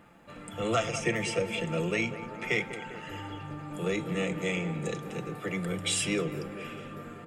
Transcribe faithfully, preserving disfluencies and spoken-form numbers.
The last interception, a late pick late in that game that, that pretty much sealed it.